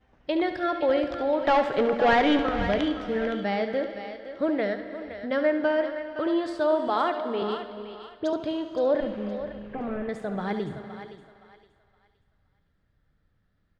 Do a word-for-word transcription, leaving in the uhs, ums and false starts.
इन खां पोइ court of inquiry मां बरी थियण बैदि हुन नवंबर उणिवीह सौ ॿाहठि में चौथे कोर जी कमान संभाली।